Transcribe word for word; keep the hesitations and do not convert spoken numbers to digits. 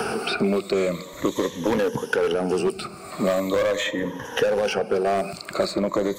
Sunt multe lucruri bune pe care le-am văzut la Andorra și chiar v-aș apela ca să nu cădeți